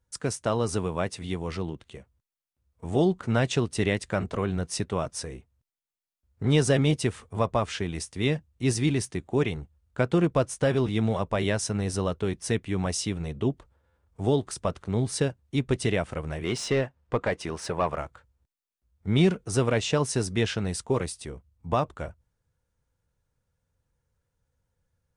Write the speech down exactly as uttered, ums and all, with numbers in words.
стала завывать в его желудке. Волк начал терять контроль над ситуацией. Не заметив в опавшей листве извилистый корень, который подставил ему опоясанный золотой цепью массивный дуб, волк споткнулся и, потеряв равновесие, покатился во враг. Мир завращался с бешеной скоростью. Бабка,